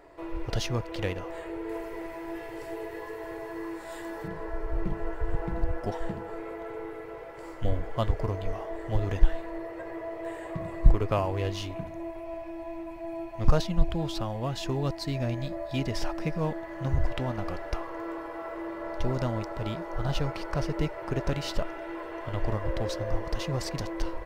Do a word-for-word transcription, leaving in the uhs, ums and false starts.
私は嫌いだ。ご飯。もうあの頃には戻れない。これが親父。昔の父さんは正月以外に家で酒を飲むことはなかった。冗談を言ったり話を聞かせてくれたりした。あの頃の父さんが私は好きだった。